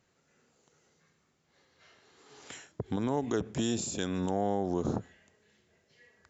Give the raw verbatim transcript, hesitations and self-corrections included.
много песен новых